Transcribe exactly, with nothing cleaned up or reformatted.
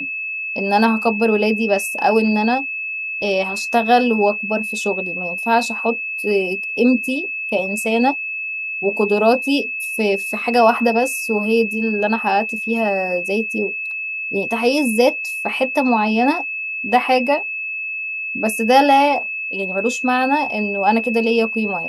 ان انا هكبر ولادي بس، او ان انا آه، هشتغل واكبر في شغلي. ما ينفعش احط آه، قيمتي كإنسانة وقدراتي في في حاجة واحدة بس، وهي دي اللي انا حققت فيها ذاتي و... يعني تحقيق الذات في حتة معينة ده حاجة، بس ده لا يعني ملوش معنى انه انا كده ليا قيمة.